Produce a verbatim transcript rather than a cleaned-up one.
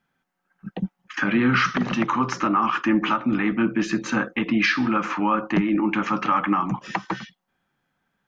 Ferrier spielte kurz danach dem Plattenlabel-Besitzer Eddie Shuler vor, der ihn unter Vertrag nahm.